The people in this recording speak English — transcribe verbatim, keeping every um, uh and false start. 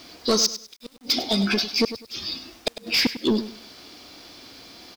was detained and refused entry in